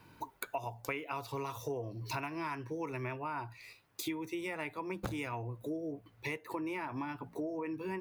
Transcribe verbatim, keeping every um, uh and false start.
ออกไปเอาโทรโข่งพนักงานพูดเลยไหมว่าคิวที่อะไรก็ไม่เกี่ยวกูเพชรคนเนี้ยมากับกูเป็นเพื่อน